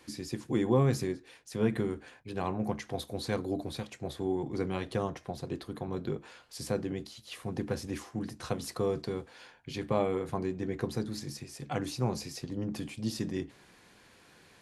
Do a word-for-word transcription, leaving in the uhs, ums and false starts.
C'est c'est fou et ouais, ouais, c'est c'est vrai que généralement quand tu penses concert, gros concert, tu penses aux, aux Américains, tu penses à des trucs en mode, euh, c'est ça, des mecs qui, qui font déplacer des foules, des Travis Scott, euh, j'ai pas, euh, enfin des, des mecs comme ça, et tout, c'est c'est- c'est hallucinant, c'est c'est limite, tu dis, c'est des,